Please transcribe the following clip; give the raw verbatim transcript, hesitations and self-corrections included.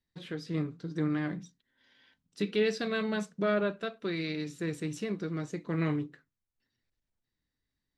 ochocientos de una vez. Si quieres una más barata, pues de seiscientos, más económica.